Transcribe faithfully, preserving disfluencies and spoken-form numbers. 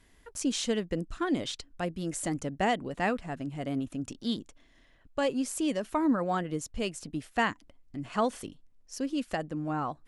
Perhaps he should have been punished by being sent to bed without having had anything to eat. But you see, the farmer wanted his pigs to be fat and healthy, so he fed them well.